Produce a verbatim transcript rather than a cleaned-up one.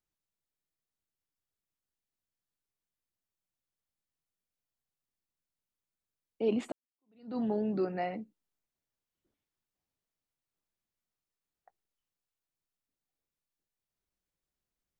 Eles estão descobrindo o mundo, né?